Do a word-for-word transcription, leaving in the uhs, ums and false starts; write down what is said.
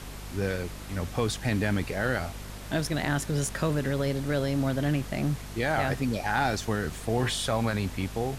the, you know, post-pandemic era. I was going to ask, was this COVID related really more than anything? Yeah, yeah, I think it has, where it forced so many people